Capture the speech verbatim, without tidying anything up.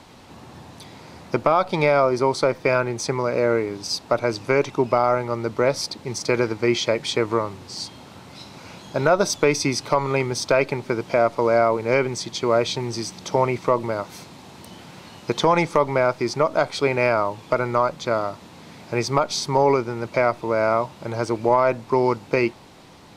The barking owl is also found in similar areas, but has vertical barring on the breast instead of the V-shaped chevrons. Another species commonly mistaken for the powerful owl in urban situations is the tawny frogmouth. The tawny frogmouth is not actually an owl, but a nightjar, and is much smaller than the powerful owl and has a wide, broad beak